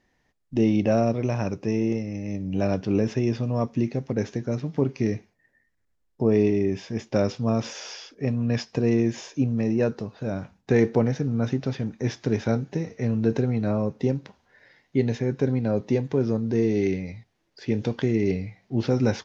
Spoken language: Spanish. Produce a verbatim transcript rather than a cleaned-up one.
de ir a relajarte en la naturaleza y eso no aplica para este caso porque pues estás más en un estrés inmediato, o sea, te pones en una situación estresante en un determinado tiempo y en ese determinado tiempo es donde siento que usas la